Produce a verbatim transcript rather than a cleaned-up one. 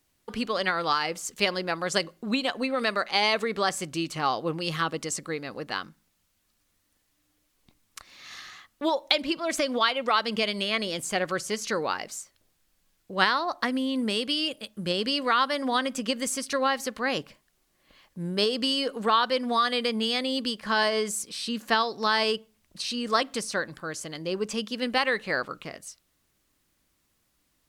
people in our lives, family members, like we know, we remember every blessed detail when we have a disagreement with them. Well, and people are saying, why did Robin get a nanny instead of her sister wives? Well, I mean, maybe, maybe Robin wanted to give the sister wives a break. Maybe Robin wanted a nanny because she felt like she liked a certain person and they would take even better care of her kids.